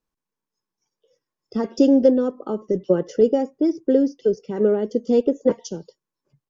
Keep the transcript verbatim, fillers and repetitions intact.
Touching the knob of the door triggers this Bluetooth camera to take a snapshot.